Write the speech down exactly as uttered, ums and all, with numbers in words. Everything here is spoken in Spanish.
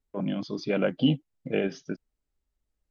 reunión social aquí. Este,